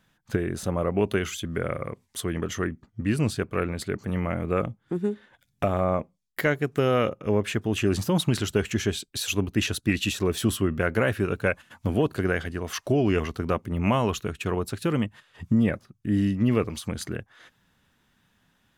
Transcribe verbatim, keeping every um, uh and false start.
ты сама работаешь, у тебя свой небольшой бизнес, я правильно, если я понимаю, да? Угу. А как это вообще получилось? Не в том смысле, что я хочу сейчас, чтобы ты сейчас перечислила всю свою биографию, такая, ну вот, когда я ходила в школу, я уже тогда понимала, что я хочу работать с актерами. Нет, и не в этом смысле.